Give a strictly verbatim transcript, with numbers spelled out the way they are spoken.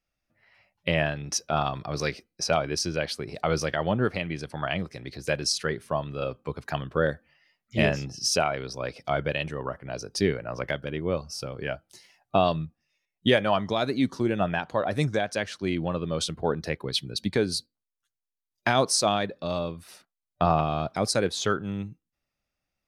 And um, I was like, Sally, this is actually, I was like, I wonder if Hanby is a former Anglican, because that is straight from the Book of Common Prayer. Yes. And Sally was like, oh, I bet Andrew will recognize it too. And I was like, I bet he will. So yeah. Um, yeah, no, I'm glad that you clued in on that part. I think that's actually one of the most important takeaways from this, because outside of, uh, outside of certain